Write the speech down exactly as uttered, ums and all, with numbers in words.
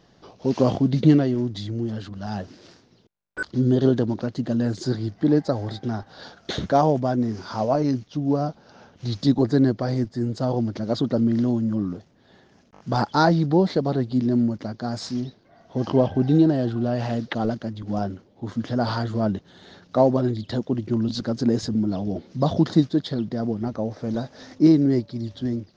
go tloa kgoding ena yo dimo ya July. Mme re le Democratic Alliance re ipeletsa hore na ka hobane ha wa etsuwa diteko tse nepahetseng tsa hore motlakase o tlamehile o nyollwe. Baahi bohle ba rekileng motlakase ho tloa kgoding ena ya July ha e qala ka di one ho fihlela ha jwale ka hobane ditheko di nyollotse ka tsela e seng molaong, ba kgutletswe tjhelete ya bona kaofela e eno e keditsweng